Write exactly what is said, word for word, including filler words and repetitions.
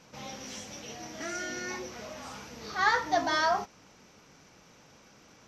Um, how about